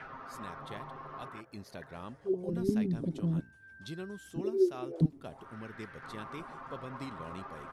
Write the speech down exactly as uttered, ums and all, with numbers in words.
Snapchat ਅਤੇ Instagram ਉਹਨਾਂ ਸਾਈਟਾਂ ਵਿੱਚੋਂ ਹਨ ਜਿਨ੍ਹਾਂ ਨੂੰ ਸੋਲਾਂ ਸਾਲ ਤੋਂ ਘੱਟ ਉਮਰ ਦੇ ਬੱਚਿਆਂ ਤੇ ਪਾਬੰਦੀ ਲਾਉਣੀ ਪਏਗੀ।